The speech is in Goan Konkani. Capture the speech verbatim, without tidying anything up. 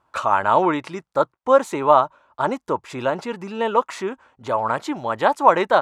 खाणावळींतली तत्पर सेवा आनी तपशीलांचेर दिल्लें लक्ष जेवणाची मजाच वाडयता.